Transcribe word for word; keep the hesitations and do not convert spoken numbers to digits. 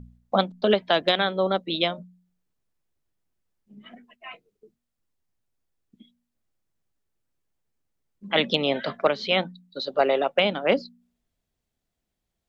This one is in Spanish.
¿Cuánto le estás ganando a una pijama? Al quinientos por ciento. Entonces vale la pena, ¿ves?